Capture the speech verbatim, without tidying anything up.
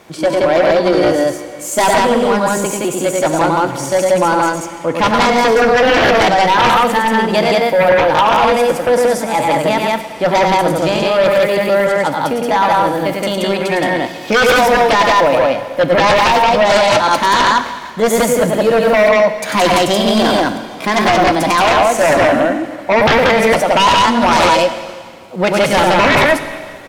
Shift right into this. seventy-one sixty-six a month for six months. We're coming in at a little bit early, but now's the time to get it for the holidays, for Christmas, as a gift. You'll have until January thirty-first of two thousand fifteen to return it. Here's what we've got for you. The black gray up top. This is the beautiful titanium, kind of a metallic silver. Over here is the bottom white, which is a